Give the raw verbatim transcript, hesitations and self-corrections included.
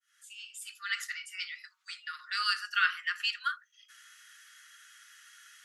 Sí, sí, fue una experiencia que yo dije, uy, no. Luego de eso trabajé en la firma